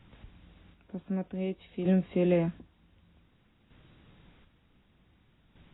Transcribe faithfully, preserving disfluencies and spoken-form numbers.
посмотреть фильм феле